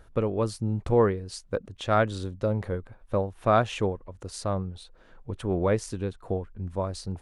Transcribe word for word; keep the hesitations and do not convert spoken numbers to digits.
but it was notorious that the charges of Dunkirk fell far short of the sums which were wasted at court in vice and